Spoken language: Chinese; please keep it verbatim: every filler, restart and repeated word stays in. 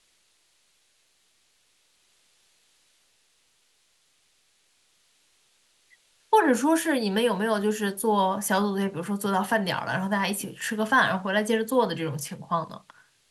或者说是你们有没有就是做小组作业，比如说做到饭点儿了，然后大家一起吃个饭，然后回来接着做的这种情况呢？